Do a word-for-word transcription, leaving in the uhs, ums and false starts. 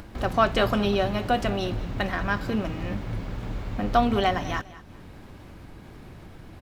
แต่พอเจอคนเยอะๆงั้นก็จะมีปัญหามากขึ้นเหมือนมันต้องดูแลหลายอย่าง